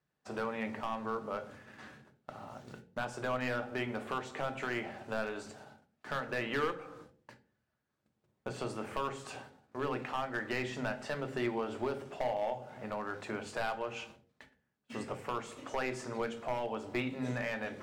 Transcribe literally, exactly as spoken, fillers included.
Macedonian convert, but uh, Macedonia being the first country that is current-day Europe. This was the first really congregation that Timothy was with Paul in order to establish. This was the first place in which Paul was beaten and